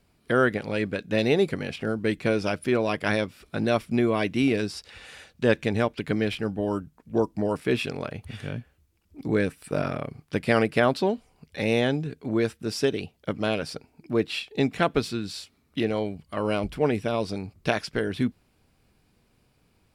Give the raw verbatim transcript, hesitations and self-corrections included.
arrogantly, but than any commissioner, because I feel like I have enough new ideas that can help the commissioner board work more efficiently okay. with uh, the county council and with the city of Madison, which encompasses, you know, around twenty thousand taxpayers who